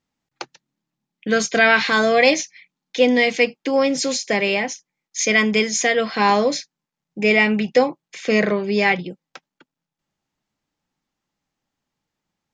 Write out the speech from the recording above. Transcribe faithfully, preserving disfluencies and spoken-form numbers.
Los trabajadores que no efectúen sus tareas serán desalojados del ámbito ferroviario.